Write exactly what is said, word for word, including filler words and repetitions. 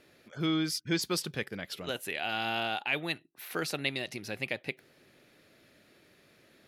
Who's who's supposed to pick the next one? Let's see. Uh, I went first on naming that team, so I think I picked